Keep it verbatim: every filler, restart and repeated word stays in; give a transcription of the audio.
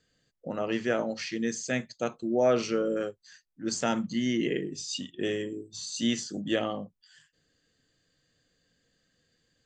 On arrivait à enchaîner cinq tatouages euh, le samedi et six, et six ou bien